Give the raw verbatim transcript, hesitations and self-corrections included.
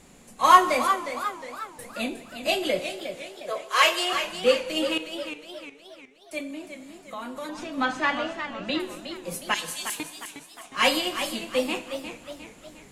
All this in English. तो आइए देखते हैं इनमें कौन कौन से मसाले मिक्स स्पाइस। आइए सीखते हैं।